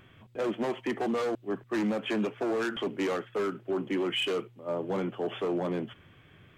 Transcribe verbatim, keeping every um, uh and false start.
As most people know, we're pretty much into Ford. This will be our third Ford dealership, uh, one in Tulsa, one in